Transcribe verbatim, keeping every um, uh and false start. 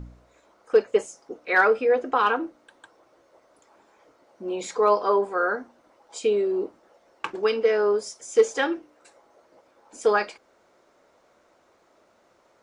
click this arrow here at the bottom, and you scroll over to Windows System, select